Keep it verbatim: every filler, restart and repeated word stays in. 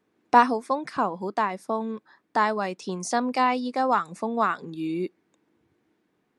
八號風球好大風，大圍田心街依家橫風橫雨